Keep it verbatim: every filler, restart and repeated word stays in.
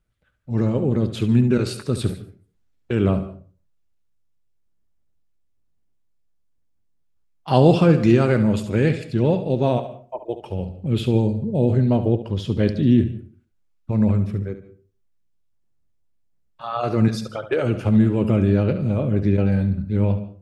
Oder, oder zumindest, also Fehler. Auch Algerien hast recht, ja, aber Marokko. Also auch in Marokko, soweit ich da noch informiert. Ah, dann ist sogar die Elbphilharmonie über Galer- äh, Algerien, ja.